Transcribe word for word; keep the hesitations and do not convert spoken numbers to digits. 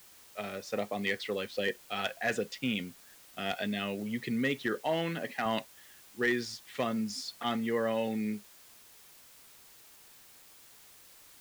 uh, set up on the Extra Life site uh, as a team. Uh, and now you can make your own account, raise funds on your own